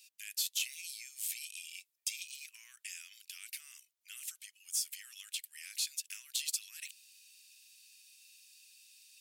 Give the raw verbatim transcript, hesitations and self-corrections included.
That's J U V E D E R M dot com. Not for people with severe allergic reactions, allergies to lighting.